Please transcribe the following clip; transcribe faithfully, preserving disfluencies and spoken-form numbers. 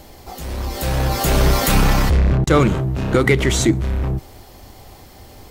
Tony, go get your soup.